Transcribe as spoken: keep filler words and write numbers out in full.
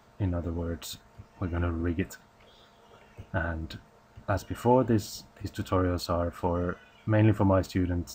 In other words, we're going to rig it. And as before, this these tutorials are for mainly for my students